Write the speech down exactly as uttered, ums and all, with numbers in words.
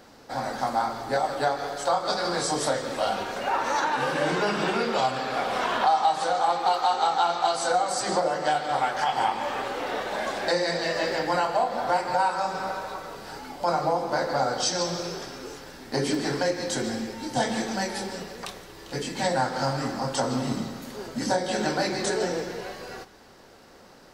When I come out, yeah, yeah, stop looking at me so sanctified. You done, you done done it. I, I, said, I, I, I, I said, I'll see what I got when I come out. And, and, and when I walk back by her, when I walk back by the children, if you can make it to me, you think you can make it to me? If you can't, I'll come in. I'm telling you. You think you can make it to me?